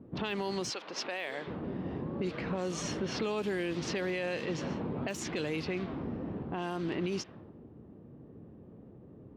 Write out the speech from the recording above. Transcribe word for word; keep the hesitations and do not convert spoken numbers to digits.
Time almost of despair, because the slaughter in Syria is escalating um, in East